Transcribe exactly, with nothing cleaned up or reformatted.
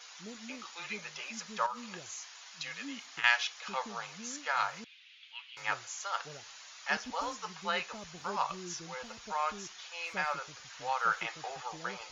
including the days of darkness, due to the ash-covering sky blocking out the sun, as well as the plague of frogs, where the frogs came out of the water and overran